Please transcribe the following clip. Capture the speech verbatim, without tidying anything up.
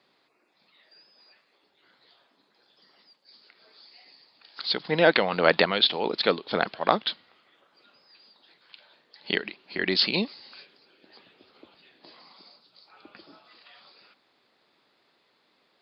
So if we now go onto our demo store, let's go look for that product. Here it, here it is here.